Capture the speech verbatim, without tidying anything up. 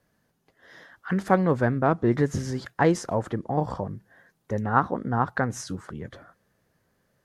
Anfang November bildete sich Eis auf dem Orchon, der nach und nach ganz zufriert.